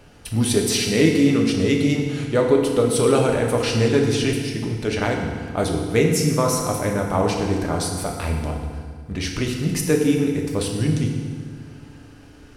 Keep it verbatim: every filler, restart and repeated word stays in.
muss jetzt schnell gehen und schnell gehen, ja gut, dann soll er halt einfach schneller das Schriftstück unterschreiben. Also wenn Sie was auf einer Baustelle draußen vereinbaren, und es spricht nichts dagegen, etwas mündlich